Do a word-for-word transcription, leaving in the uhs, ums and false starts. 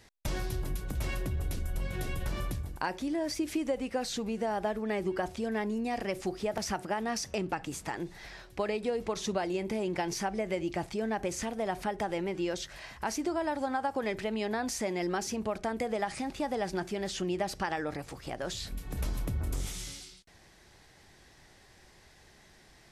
Aquí la SIFI dedica su vida a dar una educación a niñas refugiadas afganas en Pakistán. Por ello y por su valiente e incansable dedicación a pesar de la falta de medios, ha sido galardonada con el premio Nansen, el más importante de la Agencia de las Naciones Unidas para los Refugiados.